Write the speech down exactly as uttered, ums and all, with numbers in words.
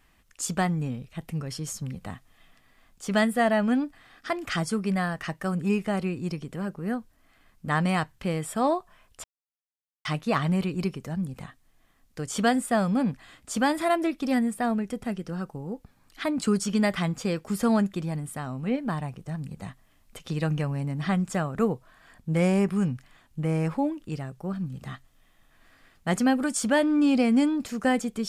집안일 같은 것이 있습니다. 집안사람은 한 가족이나 가까운 일가를 이르기도 하고요. 남의 앞에서 자기 아내를 이르기도 합니다. 또 집안싸움은 집안 사람들끼리 하는 싸움을 뜻하기도 하고 한 조직이나 단체의 구성원끼리 하는 싸움을 말하기도 합니다. 특히 이런 경우에는 한자어로 내분, 내홍이라고 합니다. 마지막으로 집안일에는 두 가지 뜻이